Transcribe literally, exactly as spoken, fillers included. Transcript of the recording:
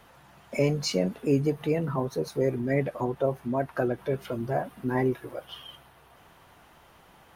Ancient Egyptian houses were made out of mud collected from the Nile River.